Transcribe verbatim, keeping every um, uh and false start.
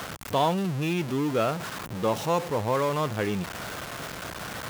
তং হি দুৰ্গা দশ প্ৰহৰণধাৰিণী।